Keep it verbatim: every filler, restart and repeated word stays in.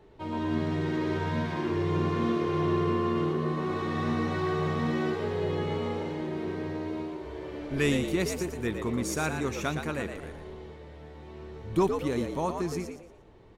Le inchieste del commissario Sciancalepre. Doppia ipotesi